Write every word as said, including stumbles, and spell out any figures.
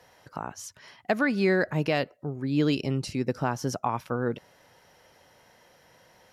class. Every year I get really into the classes offered